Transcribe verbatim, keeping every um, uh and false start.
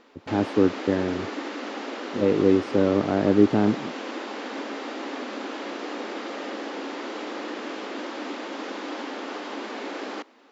password sharing lately, so uh, every time